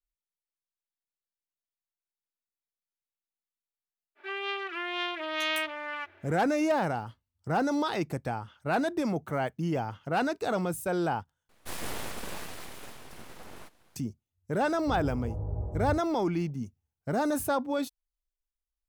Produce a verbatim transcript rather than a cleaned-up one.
Ranar yara, ranar ma'aikata, ranar dimokuraɗiyya, ranar ƙaramar sallah, ranar malamai, ranar maulidi, ranar sabuwar